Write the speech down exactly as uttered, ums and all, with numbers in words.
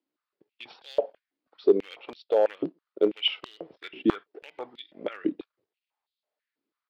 He stops the merchant's daughter and assures that she is probably married.